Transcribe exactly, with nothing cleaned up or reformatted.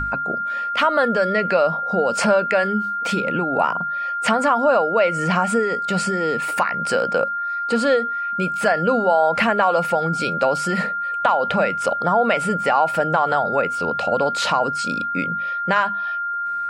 过，他们的那个火车跟铁路啊，常常会有位置它是就是反着的，就是你整路哦看到的风景都是倒退走，然后我每次只要分到那种位置，我头都超级晕。那